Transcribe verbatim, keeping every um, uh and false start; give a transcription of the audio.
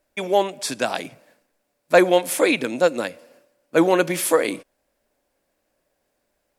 you want today? They want freedom, don't they? They want to be free.